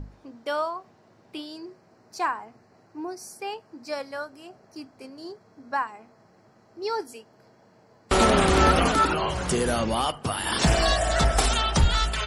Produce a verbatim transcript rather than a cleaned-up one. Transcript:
दो तीन चार, मुझसे जलोगे कितनी बार। म्यूजिक तेरा बाप आया।